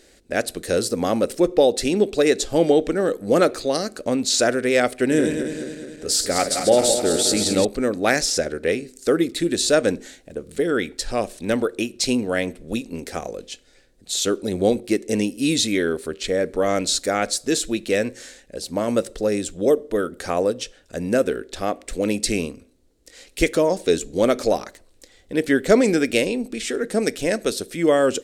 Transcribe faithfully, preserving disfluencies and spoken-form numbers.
That's because the Monmouth football team will play its home opener at one o'clock on Saturday afternoon. The Scots lost their season opener last Saturday, thirty-two to seven, at a very tough number eighteen ranked Wheaton College. It certainly won't get any easier for Chad Braun's Scots this weekend as Monmouth plays Wartburg College, another top twenty team. Kickoff is one o'clock. And if you're coming to the game, be sure to come to campus a few hours